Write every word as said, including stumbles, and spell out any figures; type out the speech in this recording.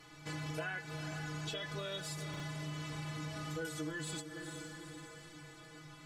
Back checklist. There's the rear suspension.